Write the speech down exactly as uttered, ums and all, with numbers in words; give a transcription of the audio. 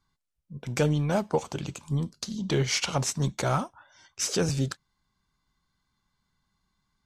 Gmina borde les gminki de Straznica, Ścieżwice,